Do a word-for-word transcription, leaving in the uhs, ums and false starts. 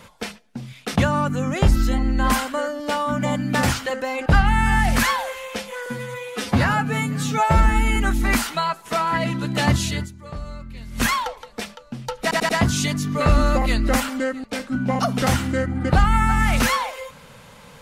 You're the reason I'm alone and masturbate. I, I've been trying to fix my pride, but that shit's broken. That, that shit's broken. Lie.